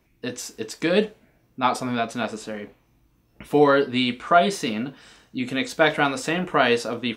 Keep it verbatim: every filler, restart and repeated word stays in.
It's, it's good, not something that's necessary. For the pricing, you can expect around the same price of the